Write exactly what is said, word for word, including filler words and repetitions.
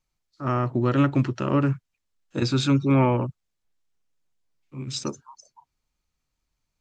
a jugar en la computadora. Esos son como...